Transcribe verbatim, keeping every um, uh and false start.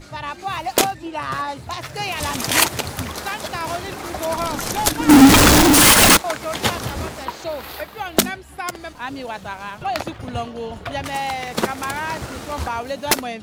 Par rapport à aller au village, parce qu'il y a la musique. Quand Caroline Bouboran, aujourd'hui, c'est chaud. Et puis on aime ça même. Ami Ouattara. Moi, je suis Koulongo. Il y a mes camarades qui sont parlés de moi.